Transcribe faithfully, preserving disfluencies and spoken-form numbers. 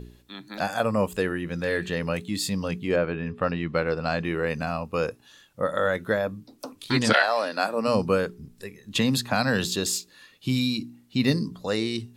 Mm-hmm. I don't know if they were even there, J Mike. You seem like you have it in front of you better than I do right now, but or, or I grab Keenan Allen. I don't know, but James Conner is just he he didn't play